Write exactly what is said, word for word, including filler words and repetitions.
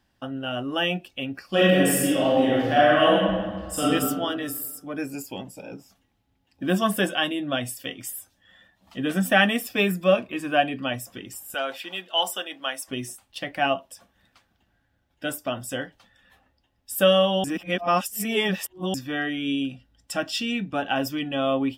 on the link and click and see all the apparel. So this one is, what does this one says? This one says, I need my space. It doesn't say I need Facebook, it says I need my space. So if you need also need my space, check out the sponsor. So it's very touchy, but as we know, we